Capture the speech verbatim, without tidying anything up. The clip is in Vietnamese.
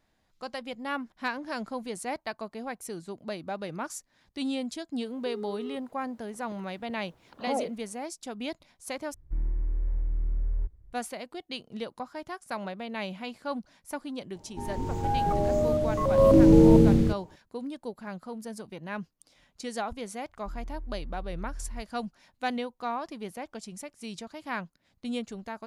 Còn tại Việt Nam, hãng hàng không Vietjet đã có kế hoạch sử dụng bảy ba bảy Max. Tuy nhiên, trước những bê bối liên quan tới dòng máy bay này, đại diện Vietjet cho biết sẽ theo và sẽ quyết định liệu có khai thác dòng máy bay này hay không sau khi nhận được chỉ dẫn và quyết định từ các cơ quan quản lý hàng không toàn cầu cũng như Cục Hàng không Dân dụng Việt Nam. Chưa rõ Vietjet có khai thác bảy ba bảy Max hay không và nếu có thì Vietjet có chính sách gì cho khách hàng. Tuy nhiên chúng ta có